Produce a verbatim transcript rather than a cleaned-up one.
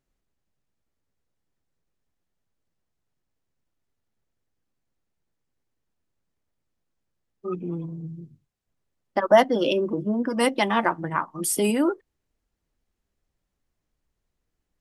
Ừ. Đầu bếp thì em cũng muốn cái bếp cho nó rộng rộng một xíu.